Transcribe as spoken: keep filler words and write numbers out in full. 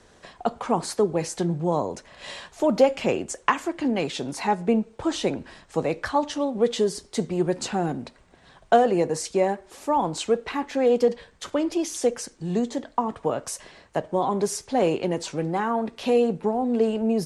across the Western world. For decades, African nations have been pushing for their cultural riches to be returned. Earlier this year, France repatriated twenty-six looted artworks that were on display in its renowned Quai Branly Museum.